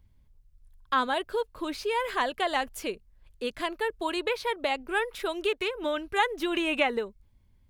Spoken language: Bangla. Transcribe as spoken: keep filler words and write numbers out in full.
আমার খুব খুশি আর হালকা লাগছে, এখানকার পরিবেশ আর ব্যাকগ্রাউন্ড সঙ্গীতে মনপ্রাণ জুড়িয়ে গেল।